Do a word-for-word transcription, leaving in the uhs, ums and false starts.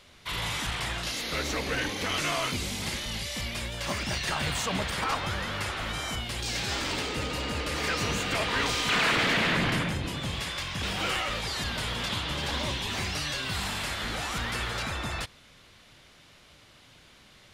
Special beam cannon! How did that guy have so much power? This'll stop you!